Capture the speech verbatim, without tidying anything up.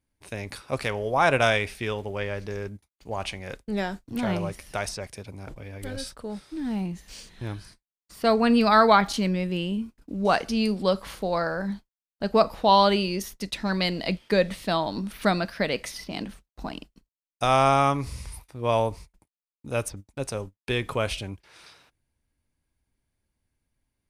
think, okay, well, why did I feel the way I did watching it? Yeah. Try nice. to like dissect it in that way, I guess. That's cool. Nice. Yeah. So when you are watching a movie, what do you look for? Like, what qualities determine a good film from a critic's standpoint? Um, well, that's a, that's a big question.